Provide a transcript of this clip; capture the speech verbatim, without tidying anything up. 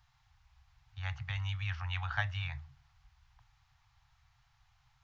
Я тебя не вижу, не выходи.